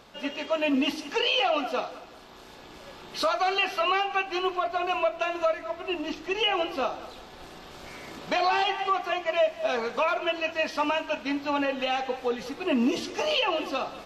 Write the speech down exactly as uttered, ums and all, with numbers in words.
जितेको नै निष्क्रिय हुन्छ। सदनले समानता दिनुपर्छ भने मतदान गरेको पनि निष्क्रिय हुन्छ। बेलायतको चाहिँ के अरे गभर्मेन्टले चाहिँ समानता दिन्छु भने ल्याएको पोलिसी पनि निष्क्रिय हुन्छ।